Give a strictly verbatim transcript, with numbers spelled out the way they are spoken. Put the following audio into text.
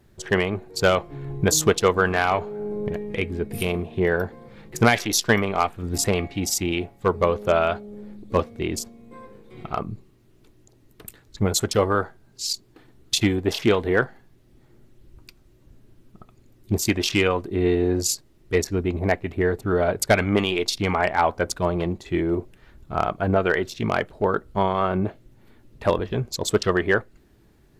streaming. So I'm going to switch over now. I'm going to exit the game here because I'm actually streaming off of the same P C for both uh, both of these. Um, so I'm going to switch over to the shield here. You can see the shield is basically being connected here through a, it's got a mini H D M I out that's going into uh, another H D M I port on television. So I'll switch over here.